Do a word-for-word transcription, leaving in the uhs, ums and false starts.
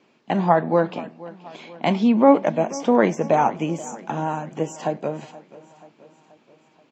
and hardworking. And he wrote about stories about these uh, this type of